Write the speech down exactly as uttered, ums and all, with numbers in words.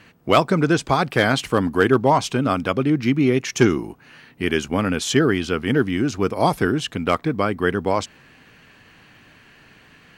Welcome to this podcast from Greater Boston on W G B H two. It is one in a series of interviews with authors conducted by Greater Boston.